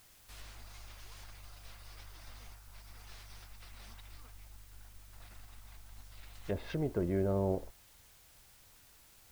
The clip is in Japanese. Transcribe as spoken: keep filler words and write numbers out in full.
いや、趣味という名の